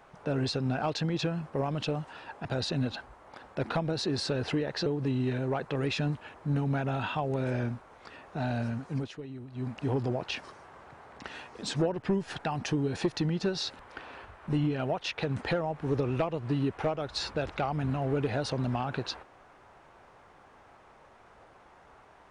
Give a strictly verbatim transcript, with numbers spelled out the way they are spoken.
There is an altimeter, barometer, and compass in it. The compass is uh, three axis, the uh, right direction, no matter how uh, uh, in which way you, you, you hold the watch. It's waterproof down to uh, fifty meters. The uh, watch can pair up with a lot of the products that Garmin already has on the market.